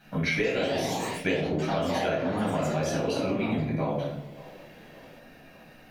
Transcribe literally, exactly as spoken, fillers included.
Und schwerer ist, werden Hochspannungsleitungen normalerweise aus Aluminium gebaut.